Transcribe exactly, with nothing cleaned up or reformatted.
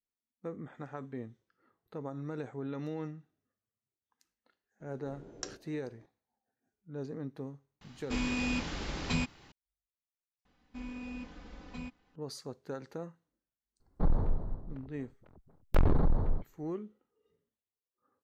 ما احنا حابين. طبعا الملح والليمون هذا اختياري، لازم انتو تجربوا. الوصفة الثالثة نضيف الفول